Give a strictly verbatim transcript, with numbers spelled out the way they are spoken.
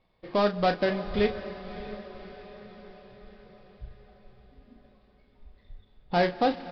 Record button click. I first